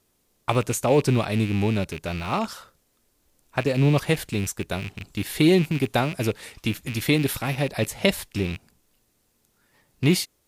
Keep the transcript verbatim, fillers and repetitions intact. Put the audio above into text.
Aber das dauerte nur einige Monate. Danach hatte er nur noch Häftlingsgedanken. Die fehlenden Gedanken, also die, die fehlende Freiheit als Häftling. Nicht